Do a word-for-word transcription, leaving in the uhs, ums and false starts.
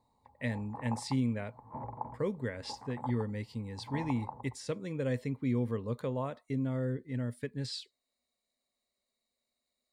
and and seeing that progress that you are making is really, it's something that I think we overlook a lot in our in our fitness